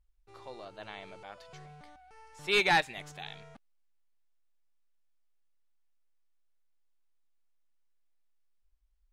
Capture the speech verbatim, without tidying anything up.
cola that I am about to drink. See you guys next time.